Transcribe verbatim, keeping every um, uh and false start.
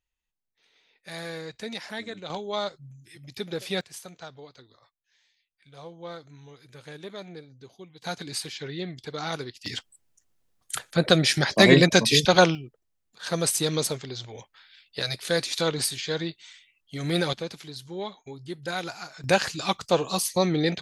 آه، تاني حاجة مم. اللي هو بتبدأ فيها تستمتع بوقتك بقى، اللي هو م- ده غالبا الدخول بتاعت الاستشاريين بتبقى أعلى بكتير. فأنت مش محتاج اللي صحيح أنت صحيح. تشتغل خمس أيام مثلا في الأسبوع، يعني كفاية تشتغل استشاري يومين أو ثلاثة في الأسبوع وتجيب ده على دخل أكتر أصلا من اللي أنت